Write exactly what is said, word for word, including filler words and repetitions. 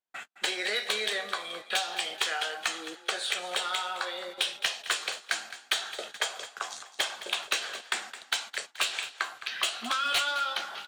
धीरे धीरे मीठा मीठा गीत सुनावे। मारा